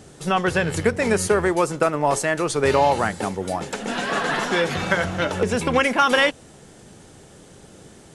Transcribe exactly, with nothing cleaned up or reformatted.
Numbers in. It's a good thing this survey wasn't done in Los Angeles, so they'd all rank number one. Is this the winning combination?